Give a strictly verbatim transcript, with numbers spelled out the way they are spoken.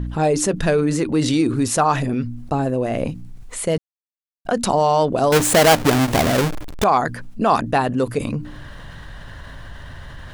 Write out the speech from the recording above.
I suppose it was you who saw him, by the way, said a tall, well-set-up young fellow, dark, not bad-looking.